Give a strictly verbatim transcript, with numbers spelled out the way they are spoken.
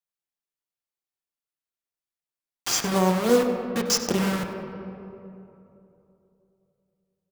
Силовой экстрим.